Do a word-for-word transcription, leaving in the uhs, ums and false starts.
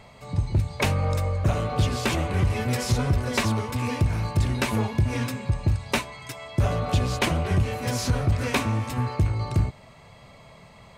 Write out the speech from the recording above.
I'm just trying to give you something spooky. I do for you. I'm just trying to give you something.